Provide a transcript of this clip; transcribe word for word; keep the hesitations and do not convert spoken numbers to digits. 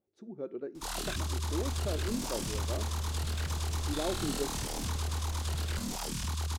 zuhört, oder ich sag mal, ein Großteil unserer Hörer, die laufen jetzt